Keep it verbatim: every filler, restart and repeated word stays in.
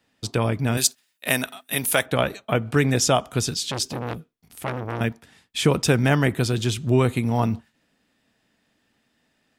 was diagnosed. And in fact, I, I bring this up because it's just in the front of my short-term memory because I was just working on